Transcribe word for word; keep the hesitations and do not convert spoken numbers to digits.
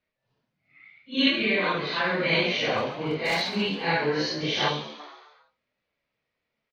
He appeared on the Tyra Banks Show with Best We've Ever Listened to Shelton.